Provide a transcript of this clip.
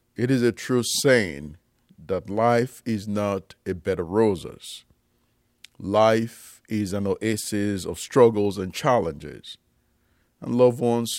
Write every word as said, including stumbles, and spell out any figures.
It is a true saying that life is not a bed of roses. Life is an oasis of struggles and challenges. And loved ones,